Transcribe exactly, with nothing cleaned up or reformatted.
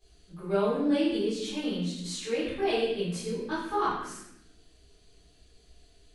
Grown ladies changed straightway into a fox.